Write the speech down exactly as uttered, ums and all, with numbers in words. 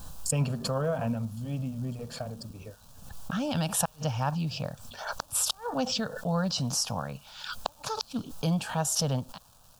Thank you, Victoria, and I'm really, really excited to be here. I am excited to have you here. Let's start with your origin story. What got you interested in